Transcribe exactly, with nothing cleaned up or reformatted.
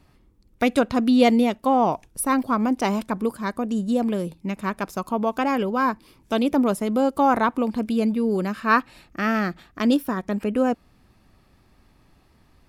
ไปจดทะเบียนเนี่ยก็สร้างความมั่นใจให้กับลูกค้าก็ดีเยี่ยมเลยนะคะกับสคบก็ได้หรือว่าตอนนี้ตำรวจไซเบอร์ก็รับลงทะเบียนอยู่นะคะอ่าอันนี้ฝากกันไปด้วย